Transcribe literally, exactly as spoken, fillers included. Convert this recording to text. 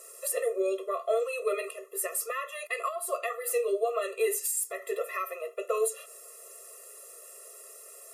in a world where only women can possess magic, and also every single woman is suspected of having it, but those